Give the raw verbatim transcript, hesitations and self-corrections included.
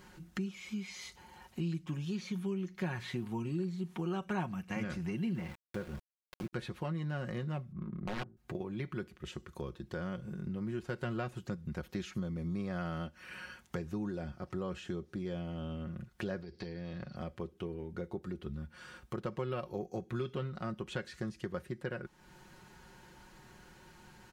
Επίσης λειτουργεί συμβολικά, συμβολίζει πολλά πράγματα, έτσι ναι. δεν είναι? Βέβαια. Η Περσεφόνη είναι ένα, ένα, μια πολύπλοκη προσωπικότητα. Νομίζω ότι θα ήταν λάθος να την ταυτίσουμε με μια παιδούλα απλώς η οποία κλέβεται από το κακό Πλούτονα. Πρώτα απ' όλα ο, ο Πλούτον, αν το ψάξει κανείς και βαθύτερα,